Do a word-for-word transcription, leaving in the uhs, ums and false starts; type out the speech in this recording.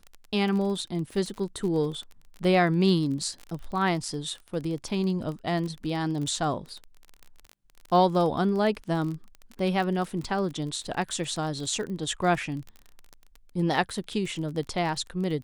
animals, and physical tools, they are means, appliances for the attaining of ends beyond themselves. Although, unlike them, they have enough intelligence to exercise a certain discretion in the execution of the task committed